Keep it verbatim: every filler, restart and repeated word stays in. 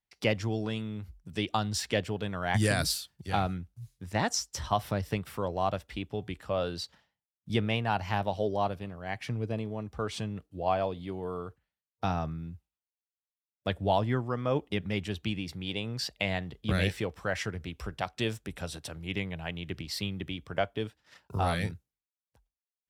scheduling the unscheduled interactions. Yes. Yeah. Um, that's tough, I think, for a lot of people because you may not have a whole lot of interaction with any one person while you're, um, like while you're remote. It may just be these meetings, and you right. may feel pressure to be productive because it's a meeting and I need to be seen to be productive. Right. Um,